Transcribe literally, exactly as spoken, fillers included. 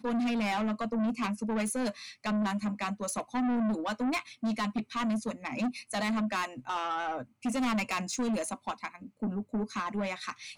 ต้นให้แล้วแล้วก็ตรงนี้ทาง supervisor กำลังทำการตรวจสอบข้อมูลอยู่ว่าตรงเนี้ยมีการผิดพลาดในส่วนไหนจะได้ทำการพิจารณาในการช่วยเหลือ support ทางคุณลูกค้าด้วยอะค่ะ